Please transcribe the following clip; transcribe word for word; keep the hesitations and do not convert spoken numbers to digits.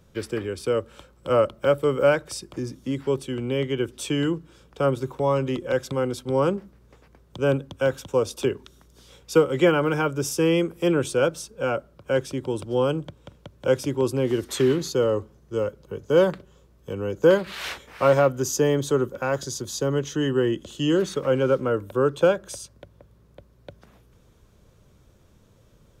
just did here. So uh, f of x is equal to negative two times the quantity x minus one, then x plus two. So again, I'm going to have the same intercepts at x equals one, x equals negative two, so that right there and right there. I have the same sort of axis of symmetry right here, so I know that my vertex